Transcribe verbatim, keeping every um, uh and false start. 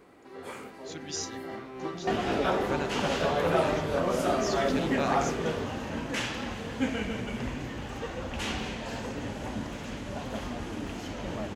Celui-ci continue à balader ce qu'elle va accélérer.